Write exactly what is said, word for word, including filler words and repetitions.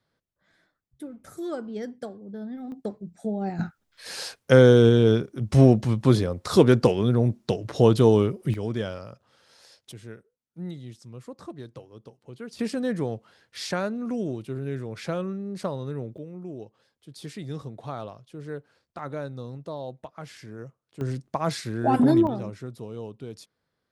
就是特别陡的那种陡坡呀？呃，不不不行，特别陡的那种陡坡就有点，就是你怎么说特别陡的陡坡，就是其实那种山路，就是那种山上的那种公路，就其实已经很快了，就是大概能到八十，就是八十哇，公里每那么小时左右。对，